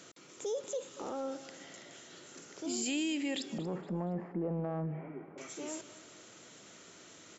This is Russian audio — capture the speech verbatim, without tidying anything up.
зиверт двусмысленно.